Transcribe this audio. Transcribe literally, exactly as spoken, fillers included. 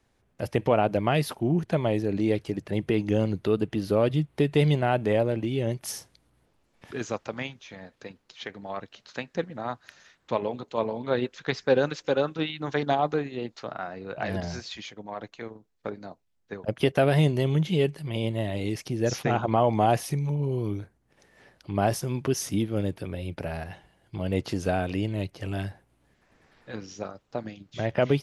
As temporadas mais curta, mas ali aquele trem pegando todo episódio e ter terminado ela ali antes. Exatamente, é, tem, chega uma hora que tu tem que terminar. Tu alonga, tu alonga, aí tu fica esperando, esperando e não vem nada, e aí, tu, ah, eu, aí eu É, desisti. Chega uma hora que eu falei, não, deu. é porque tava rendendo muito dinheiro também, né? Aí eles quiseram Sim, farmar o máximo, o máximo possível, né? Também pra monetizar ali, né? Aquela. Mas exatamente. acaba que